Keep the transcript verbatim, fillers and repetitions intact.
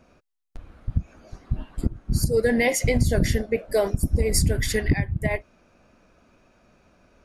So the next instruction becomes the instruction at that